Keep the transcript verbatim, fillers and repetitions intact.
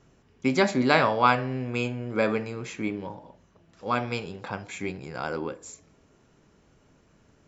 they just rely on one main revenue stream lor one main income stream in other words